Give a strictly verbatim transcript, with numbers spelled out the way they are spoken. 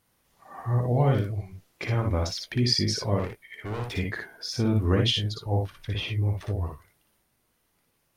Her oil-on-canvas pieces are erotic celebrations of the human form.